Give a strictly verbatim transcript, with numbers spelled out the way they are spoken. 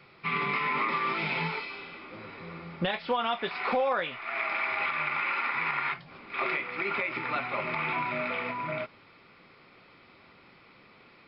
Next one up is Corey. Okay, three cases left over.